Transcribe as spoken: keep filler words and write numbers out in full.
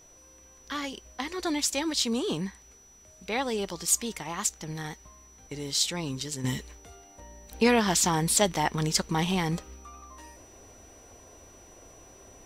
I... I don't understand what you mean. Barely able to speak, I asked him that. It is strange, isn't it? Iroha-san said that when he took my hand.